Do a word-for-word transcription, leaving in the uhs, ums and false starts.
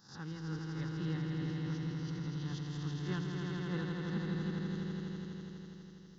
sabiendo lo que hacía y los que tenía a su disposición, pero